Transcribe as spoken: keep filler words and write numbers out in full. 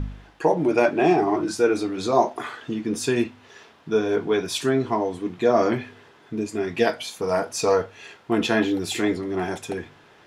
Problem with that now is that as a result, you can see the where the string holes would go, and there's no gaps for that, so when changing the strings I'm going to have to